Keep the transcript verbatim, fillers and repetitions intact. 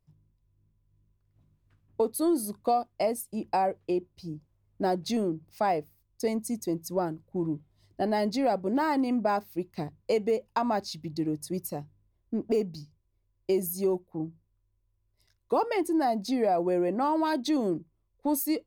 Òtù nzukọ SERAP na Juun fifth, twenty twenty-one kwuru na Naịjirịa bụ naanị mba Afrịka ebe a machibidoro Twitter. Mkpebi eziokwu? Gọọmenti Naịjirịa were n'ọnwa Juun kwụsị